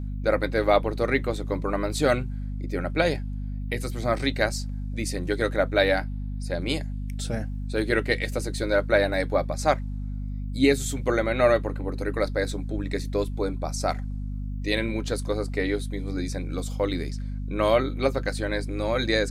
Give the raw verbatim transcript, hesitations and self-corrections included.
De repente va a Puerto Rico, se compra una mansión y tiene una playa. Estas personas ricas dicen, yo quiero que la playa sea mía. Sí. O sea, yo quiero que esta sección de la playa nadie pueda pasar. Y eso es un problema enorme porque en Puerto Rico las playas son públicas y todos pueden pasar. Tienen muchas cosas que ellos mismos le dicen los holidays. No las vacaciones, no el día de